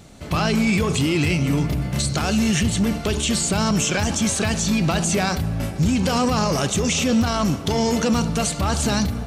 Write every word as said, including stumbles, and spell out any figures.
По ее веленью стали жить мы по часам, жрать и срать ебаться. Не давала теща нам толком отоспаться.